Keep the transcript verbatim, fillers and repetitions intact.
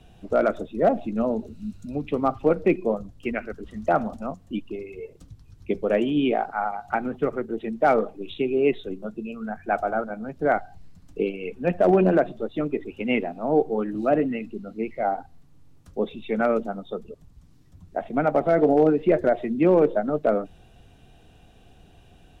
toda la sociedad, sino mucho más fuerte con quienes representamos, ¿no? Y que, que por ahí a, a, a nuestros representados les llegue eso y no tener una, la palabra nuestra, eh, no está buena la situación que se genera, ¿no? O el lugar en el que nos deja posicionados a nosotros. La semana pasada, como vos decías, trascendió esa nota donde